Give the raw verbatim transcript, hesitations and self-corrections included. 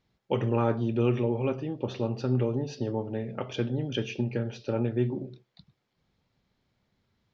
Od mládí byl dlouholetým poslancem Dolní sněmovny a předním řečníkem strany Whigů.